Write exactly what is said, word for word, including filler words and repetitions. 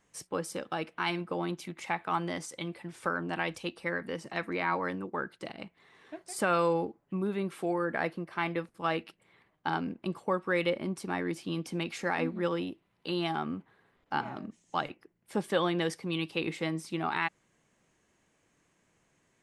explicit, like, I'm going to check on this and confirm that I take care of this every hour in the workday. Okay. So moving forward, I can kind of like um, incorporate it into my routine to make sure I Mm-hmm. really am um, Yes. like fulfilling those communications, you know,